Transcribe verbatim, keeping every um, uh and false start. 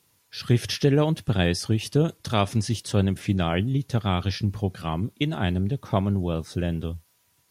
Schriftsteller und Preisrichter trafen sich zu einem finalen literarischen Programm in einem der Commonwealth-Länder.